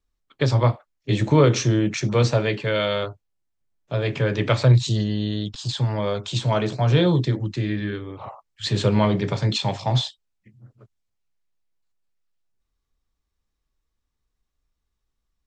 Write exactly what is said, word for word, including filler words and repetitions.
Ok, sympa. Et du coup, euh, tu, tu bosses avec, euh, avec euh, des personnes qui, qui sont, euh, qui sont à l'étranger ou t'es, ou t'es, euh, ou c'est seulement avec des personnes qui sont en France?